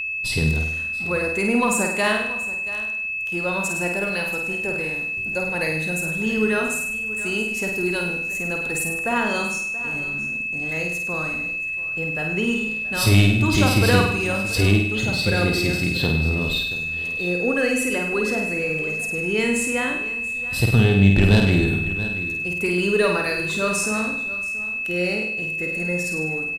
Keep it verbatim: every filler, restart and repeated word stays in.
Siendo. Bueno, tenemos acá que vamos a sacar una fotito que dos maravillosos libros, ¿sí? Ya estuvieron siendo presentados en, en la expo en, en Tandil, ¿no? Sí, tuyos sí, sí, propios, sí, tuyos sí, propios. Sí, sí, sí, son dos. Eh, uno dice Las huellas de la experiencia. Ese fue mi primer libro. Este libro maravilloso que este, tiene su